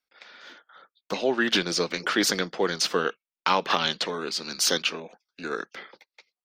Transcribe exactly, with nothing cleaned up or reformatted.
The whole region is of increasing importance for alpine tourism in Central Europe.